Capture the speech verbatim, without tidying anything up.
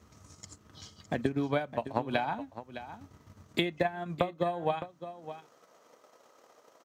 အတူတူပဲပေါ့ဟုတ်လားဟုတ်လားဣတံဘဂဝါ